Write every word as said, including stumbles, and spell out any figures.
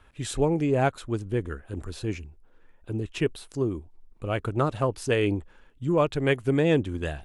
He swung the axe with vigor and precision, and the chips flew, but I could not help saying, "You ought to make the man do that."